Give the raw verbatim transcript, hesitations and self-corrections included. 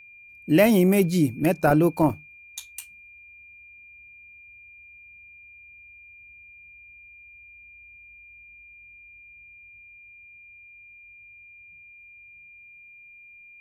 lẹ́yìn méjì mẹ́ta ló kàn.